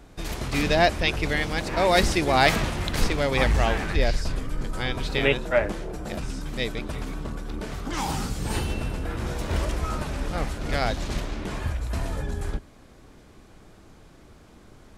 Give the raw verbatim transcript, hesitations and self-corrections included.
Do that. Thank you very much. Oh, I see why. I see why we have problems. Yes, I understand. We made friends. Yes, maybe. Oh God.